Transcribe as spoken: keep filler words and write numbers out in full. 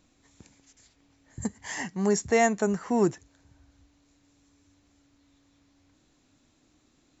мы stanton худ